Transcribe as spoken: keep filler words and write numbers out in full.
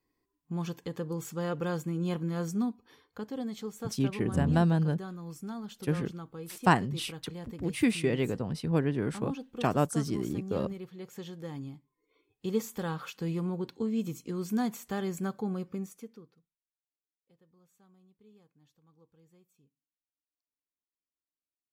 Может, это был своеобразный нервный озноб, который начался с того момента, когда она узнала, что должна пойти к этой проклятой гостинице. А может, просто сказался нервный рефлекс ожидания. Или страх, что ее могут увидеть и узнать старые знакомые по институту. Это было самое неприятное, что могло произойти.